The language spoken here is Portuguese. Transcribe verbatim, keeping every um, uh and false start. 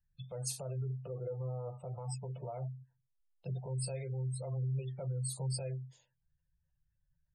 que participarem do programa Farmácia Popular, tanto conseguem alguns, alguns medicamentos, conseguem.